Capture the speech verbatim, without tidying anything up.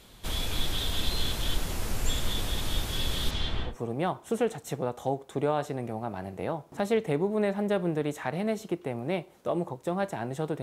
부르며 수술 자체보다 더욱 두려워하시는 경우가 많은데요. 사실 대부분의 환자분들이 잘 해내시기 때문에 너무 걱정하지 않으셔도 됩니다.